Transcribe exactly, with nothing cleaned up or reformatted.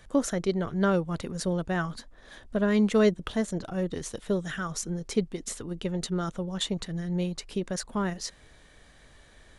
Of course I did not know what it was all about, but I enjoyed the pleasant odours that filled the house and the tidbits that were given to Martha Washington and me to keep us quiet.